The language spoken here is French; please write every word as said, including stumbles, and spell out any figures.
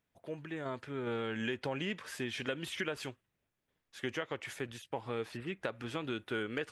Pour combler un peu euh, les temps libres, c'est je fais de la musculation. Parce que tu vois, quand tu fais du sport euh, physique, t'as besoin de te mettre